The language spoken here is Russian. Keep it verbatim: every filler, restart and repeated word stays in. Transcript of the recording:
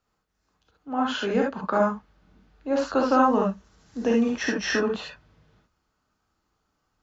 маша я пока я сказала да не чуть чуть